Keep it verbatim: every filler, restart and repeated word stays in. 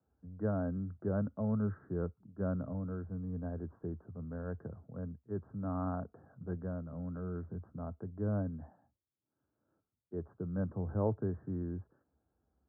gun, gun ownership, gun owners in the United States of America, when it's not the gun owners, it's not the gun. It's the mental health issues